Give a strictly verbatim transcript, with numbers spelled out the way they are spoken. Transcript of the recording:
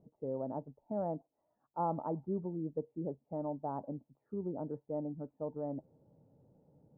to. And as a parent, um, I do believe that she has channeled that into truly understanding her children